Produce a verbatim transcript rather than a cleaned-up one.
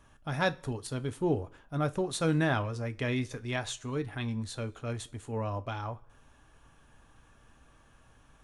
I had thought so before, and I thought so now as I gazed at the asteroid hanging so close before our bow.